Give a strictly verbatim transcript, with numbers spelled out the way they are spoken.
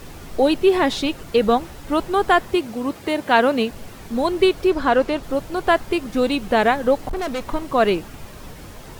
ঐতিহাসিক এবং প্রত্নতাত্ত্বিক গুরুত্বের কারণে মন্দিরটি ভারতের প্রত্নতাত্ত্বিক জরিপ দ্বারা রক্ষণাবেক্ষণ করে।